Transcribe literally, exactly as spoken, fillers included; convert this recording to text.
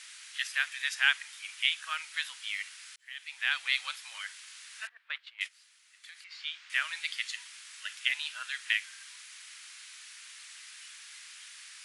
Just after this happened came Akon Grizzlebeard, tramping that way once more. Not by chance, and took his seat down in the kitchen like any other beggar.